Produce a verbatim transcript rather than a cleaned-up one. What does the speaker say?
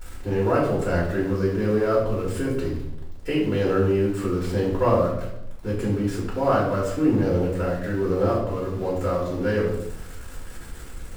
In a rifle factory with a daily output of fifty, eight men are needed for the same product that can be supplied by three men in a factory with an output of one thousand daily.